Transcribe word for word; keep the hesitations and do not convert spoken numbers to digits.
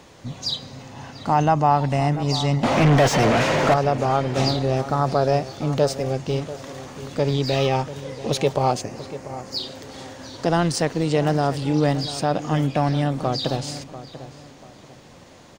काला बाग dam is in Indus river. काला बाग dam जो है कहाँ पर है? इंडस रिवर के करीब है या उसके पास है। Current secretary general of UN sir Antonio Guterres.